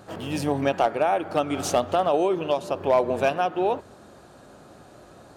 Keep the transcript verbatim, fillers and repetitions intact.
de Desenvolvimento Agrário, Camilo Santana, hoje o nosso atual governador.